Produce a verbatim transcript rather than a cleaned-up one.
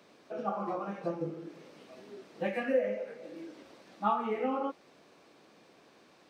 ನಮ್ಮ ಗಮನಕ್ಕೆ ತಂದರು. ಯಾಕಂದ್ರೆ ನಾವು ಏನೋ